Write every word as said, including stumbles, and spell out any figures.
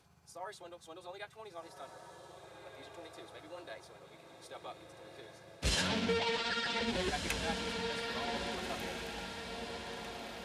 Sorry, Swindle. Swindle's only got twenties on his Tundra. But these are twenty-twos. Maybe one day, Swindle, you can step up and get twenty-twos.